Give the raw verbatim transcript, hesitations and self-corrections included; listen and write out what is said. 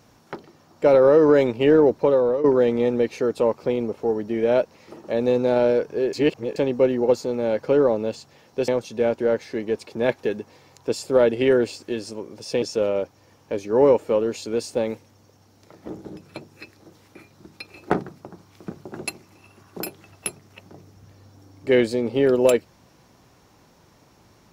Got our O-ring here. We'll put our O-ring in, make sure it's all clean before we do that. And then uh, if anybody wasn't uh, clear on this, this ounce adapter actually gets connected. This thread here is, is the same as, uh, as your oil filter, so this thing goes in here like